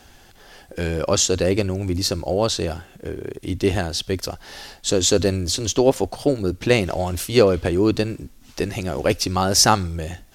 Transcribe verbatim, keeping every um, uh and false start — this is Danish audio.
Øh, også så der ikke er nogen, vi ligesom overser øh, i det her spektre. Så, så den sådan store forkromede plan over en fireårig periode, den, den hænger jo rigtig meget sammen med,